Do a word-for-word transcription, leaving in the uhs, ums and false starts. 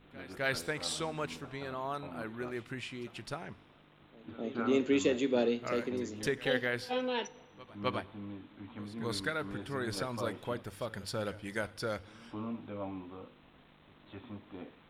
Guys, thanks so much for being on. I really appreciate your time. Thank you, Dean. Appreciate you, buddy. All Take right. it easy. Take care, guys. Thank you so much. Bye-bye. Well, Skydive Pretoria sounds like quite the fucking setup. You got... Uh,